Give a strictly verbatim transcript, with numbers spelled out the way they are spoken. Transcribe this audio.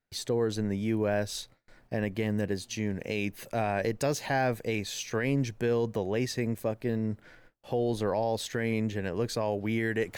stores in the U S, and again, that is June eighth. Uh, it does have a strange build. The lacing fucking holes are all strange, and it looks all weird. It